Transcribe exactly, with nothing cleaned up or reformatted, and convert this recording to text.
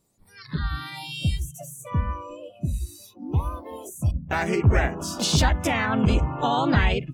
I hate rats. Shut down the all night